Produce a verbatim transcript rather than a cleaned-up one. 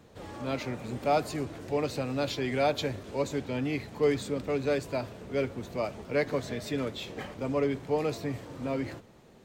Našu reprezentaciju, ponosan na naše igrače, osobito na njih koji su napravili zaista veliku stvar. Rekao sam i sinoć da moraju biti ponosni na ovih